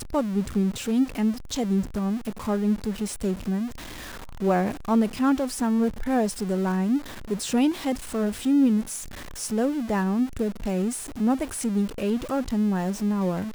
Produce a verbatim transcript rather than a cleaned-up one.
spot between Trink and Cheddington, according to his statement, where, on account of some repairs to the line, the train had for a few minutes slowed down to a pace not exceeding eight or ten miles an hour.